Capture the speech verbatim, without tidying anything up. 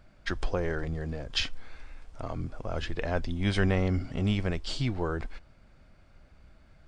your player in your niche. Um, allows you to add the username and even a keyword